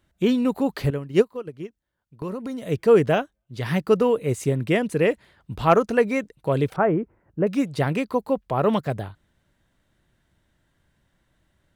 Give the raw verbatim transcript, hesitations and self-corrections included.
ᱤᱧ ᱱᱩᱠᱩ ᱠᱷᱮᱞᱳᱰᱤᱭᱟᱹ ᱠᱚ ᱞᱟᱹᱜᱤᱫ ᱜᱚᱨᱚᱵᱤᱧ ᱟᱹᱭᱠᱟᱹᱣ ᱮᱫᱟ ᱡᱟᱦᱟᱸᱭ ᱠᱚᱫᱚ ᱮᱥᱤᱭᱟᱱ ᱜᱮᱢᱥ ᱨᱮ ᱵᱷᱟᱨᱚᱛ ᱞᱟᱹᱜᱤᱫ ᱠᱳᱣᱟᱞᱤᱯᱷᱟᱭ ᱞᱟᱹᱜᱤᱫ ᱡᱟᱸᱜᱮ ᱠᱚᱠᱚ ᱯᱟᱨᱚᱢ ᱟᱠᱟᱫᱟ ᱾